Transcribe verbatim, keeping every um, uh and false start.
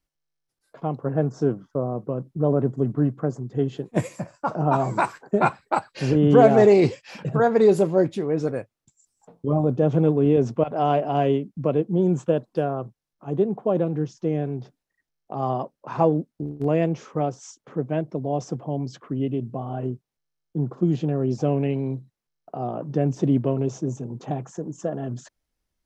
comprehensive uh, but relatively brief presentation. Um, the, brevity, uh, brevity is a virtue, isn't it? Well, it definitely is. But I, I but it means that uh, I didn't quite understand uh, how land trusts prevent the loss of homes created by inclusionary zoning, uh, density bonuses, and tax incentives.